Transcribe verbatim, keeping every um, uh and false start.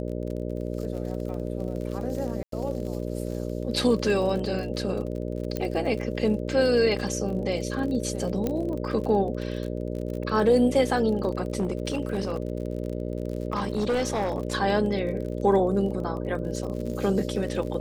그죠. 약간 저는 다른 세상에 떨어진 것 같았어요. 저도요. 완전 저 최근에 그 밴프에 갔었는데 산이 진짜 네. 너무 크고 다른 세상인 것 같은 느낌? 그래서 아 이래서 자연을 보러 오는구나 이러면서 그런 느낌이 들었거든요.